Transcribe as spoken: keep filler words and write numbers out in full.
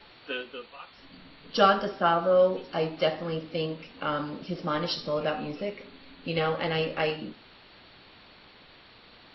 The, the box. John DeSalvo, I definitely think um, his mind is just all about music, you know, and I, I